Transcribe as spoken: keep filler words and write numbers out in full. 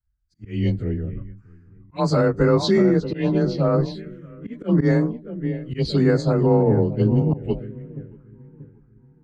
Y ahí entro yo, ¿no? Vamos a ver, pero sí, estoy en esas. Y también, y eso ya es algo del mismo potencial.